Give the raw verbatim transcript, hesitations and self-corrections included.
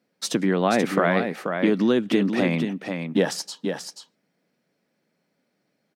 of your life, of your right? life, right? You had lived, you in, had pain. lived in pain. Yes, yes.